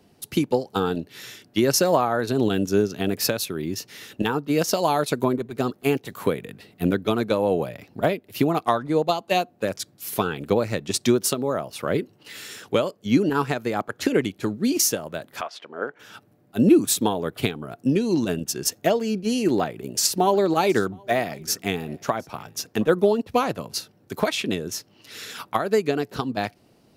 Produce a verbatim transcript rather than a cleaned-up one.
people on D S L Rs and lenses and accessories. Now D S L Rs are going to become antiquated and they're going to go away, right? If you want to argue about that, that's fine. Go ahead. Just do it somewhere else, right? Well, you now have the opportunity to resell that customer a new smaller camera, new lenses, L E D lighting, smaller, lighter bags and tripods, and they're going to buy those. The question is, are they going to come back